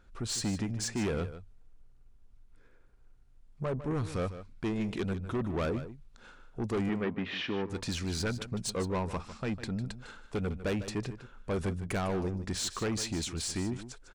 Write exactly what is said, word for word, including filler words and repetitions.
proceedings here. My brother, being in a good way, although you may be sure that his resentments are rather heightened than abated by the galling disgrace he has received,